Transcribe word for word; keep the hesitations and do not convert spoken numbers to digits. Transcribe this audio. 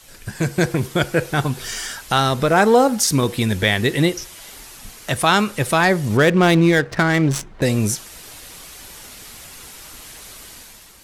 but, um, uh, but I loved Smokey and the Bandit, and it. If I'm if I've read my New York Times things